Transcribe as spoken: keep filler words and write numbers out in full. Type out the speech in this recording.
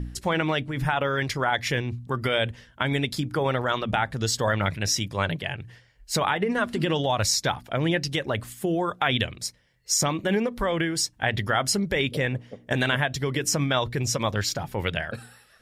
At this point, I'm like, we've had our interaction. We're good. I'm going to keep going around the back of the store. I'm not going to see Glenn again. So I didn't have to get a lot of stuff. I only had to get like four items. Something in the produce. I had to grab some bacon. And then I had to go get some milk and some other stuff over there.